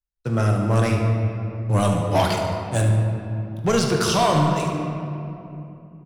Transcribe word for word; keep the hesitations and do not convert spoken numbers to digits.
the amount of money where I'm walking. And what has become